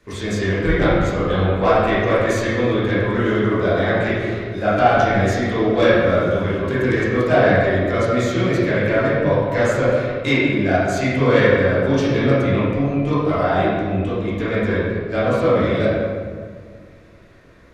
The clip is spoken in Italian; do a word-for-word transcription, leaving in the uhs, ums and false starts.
forse insieme prima, visto che abbiamo qualche, qualche secondo di tempo, voglio ricordare anche la pagina, il sito web dove potete ascoltare anche le trasmissioni, scaricare il podcast, e il sito è voce del mattino punto rai punto it, mentre la nostra mail